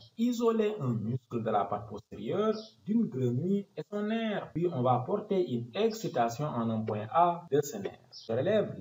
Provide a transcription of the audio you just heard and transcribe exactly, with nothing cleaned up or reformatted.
Isoler un muscle de la patte postérieure d'une grenouille et son nerf. Puis on va porter une excitation en un point A de ce nerf. Je relève